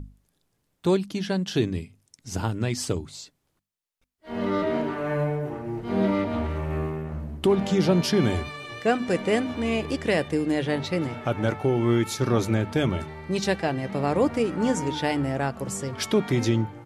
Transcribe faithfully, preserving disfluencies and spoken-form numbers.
Толькі жанчыны з Ганнай Соўсь. Толькі жанчыны. Кампетэнтныя і крэатыўныя жанчыны. Абмяркоўваюць розныя тэмы. Нечаканыя павароты, незвычайныя ракурсы. Штотыдзень